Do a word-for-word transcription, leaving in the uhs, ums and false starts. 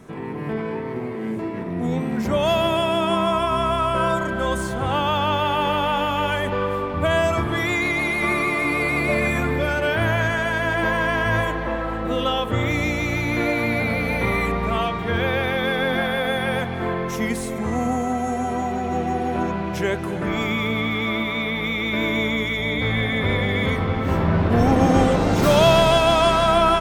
Un giorno sai, per vivere la vita che ci sfugge qui.